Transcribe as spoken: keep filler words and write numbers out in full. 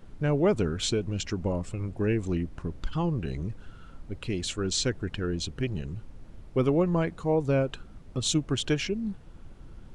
"Now whether," said Mister Boffin, gravely propounding a case for his secretary's opinion, "whether one might call that a superstition?"